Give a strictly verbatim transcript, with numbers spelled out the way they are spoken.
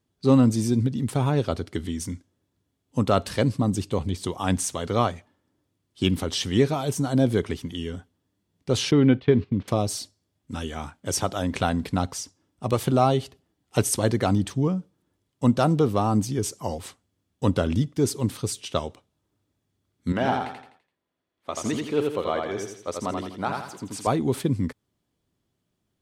sondern sie sind mit ihm verheiratet gewesen. Und da trennt man sich doch nicht so eins, zwei, drei. Jedenfalls schwerer als in einer wirklichen Ehe. Das schöne Tintenfass. Na ja, es hat einen kleinen Knacks. Aber vielleicht als zweite Garnitur? Und dann bewahren sie es auf. Und da liegt es und frisst Staub. Merk! Was nicht griffbereit ist, was man nicht nachts um zwei Uhr finden kann.